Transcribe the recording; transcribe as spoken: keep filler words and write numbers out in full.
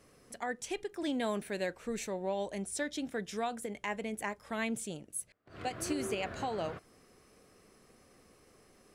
are typically known for their crucial role in searching for drugs and evidence at crime scenes. But Tuesday, Apollo